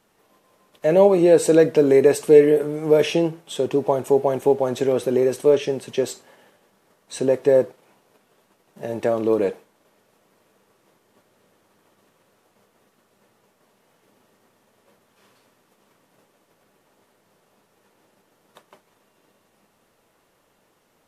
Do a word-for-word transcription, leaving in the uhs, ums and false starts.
And over here select the latest version, so two point four point four point zero is the latest version, so just select it and download it.